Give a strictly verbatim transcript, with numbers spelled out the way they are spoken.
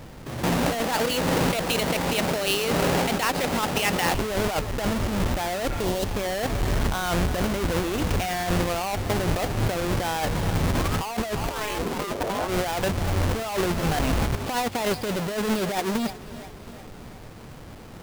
There's at least fifty to sixty employees, and that's just Hacienda. We have about seventeen stylists who work here um, seven days a week, and we're all fully booked, so we've got all of our clients rerouted. We're all losing money. Firefighters say the building is at least